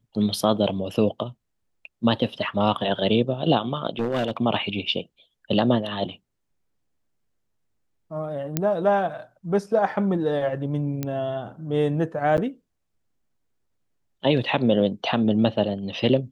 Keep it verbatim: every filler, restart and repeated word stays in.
من مصادر موثوقة، ما تفتح مواقع غريبة، لا ما جوالك ما راح يجيه شيء، الأمان عالي. اه يعني لا لا بس لا احمل يعني من آه، من النت عادي. أيوة، تحمل تحمل مثلا فيلم